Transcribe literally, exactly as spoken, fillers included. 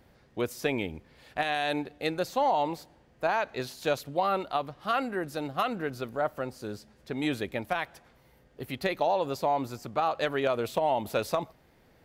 with singing. And in the Psalms, that is just one of hundreds and hundreds of references to music. In fact, if you take all of the Psalms, it's about every other Psalm says something